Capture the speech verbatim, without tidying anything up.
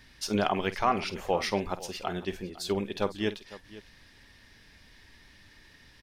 In der amerikanischen Forschung hat sich eine Definition etabliert,